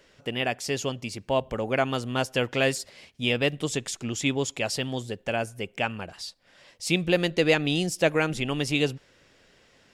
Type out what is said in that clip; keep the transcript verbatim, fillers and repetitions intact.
tener acceso anticipado a programas masterclass y eventos exclusivos que hacemos detrás de cámaras. Simplemente ve a mi Instagram, si no me sigues,